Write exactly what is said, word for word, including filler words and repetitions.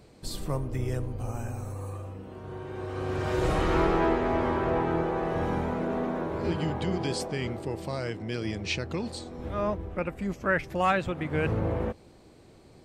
From the Empire. You do this thing for five million shekels? Oh, but a few fresh flies would be good.